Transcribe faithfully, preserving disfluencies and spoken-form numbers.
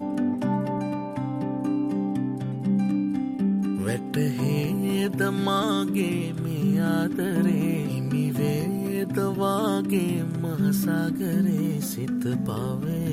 වැටහේද මාගේ මේ ආදරේ හිමි වේද වාගේ මහසාගරේ සිත පාවේ